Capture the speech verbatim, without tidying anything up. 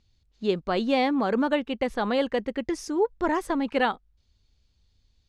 என் பையன் மருமகள் கிட்ட சமையல் கத்துக்கிட்டு சூப்பரா சமைக்கிறான்.